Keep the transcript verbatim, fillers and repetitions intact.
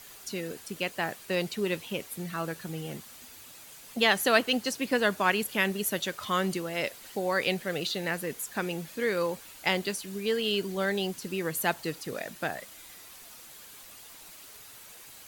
to to get that the intuitive hits and how they're coming in. Yeah, so I think just because our bodies can be such a conduit for information as it's coming through, and just really learning to be receptive to it. But